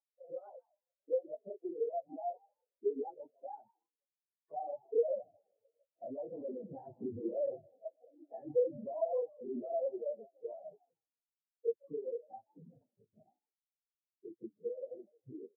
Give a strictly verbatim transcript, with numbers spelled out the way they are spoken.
Right. There's a picture of that night. We have a staff. Called Phil. And ultimately passes away. And those balls, we know where the flag. The clear aftermath of that. It's a very clear.